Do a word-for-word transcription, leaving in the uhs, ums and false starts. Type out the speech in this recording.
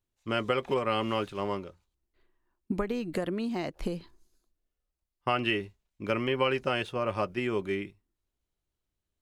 ਮੈਂ ਬਿਲਕੁਲ ਆਰਾਮ ਨਾਲ ਚਲਾਵਾਂਗਾ। ਬੜੀ ਗਰਮੀ ਹੈ ਇੱਥੇ। ਹਾਂਜੀ, ਗਰਮੀ ਵਾਲੀ ਤਾਂ ਇਸ ਵਾਰ ਹੱਦ ਹੀ ਹੋ ਗਈ।